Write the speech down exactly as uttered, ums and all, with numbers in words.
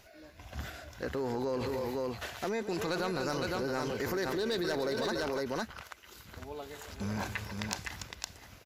এইটো হৈ গ'ল হৈ গ'ল আমি কোনফালে যাম নাজানো যাম এইফালে এইফালে মেবি যাব লাগিব না যাব লাগিব না হ'ব লাগে